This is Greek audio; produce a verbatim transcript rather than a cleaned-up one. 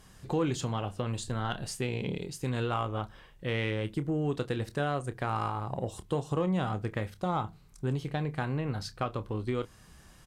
κόλλησε ο μαραθώνιος στην, στη, στην Ελλάδα, ε, εκεί που τα τελευταία δεκαοκτώ χρόνια, δεκαεπτά δεν είχε κάνει κανένας κάτω από δύο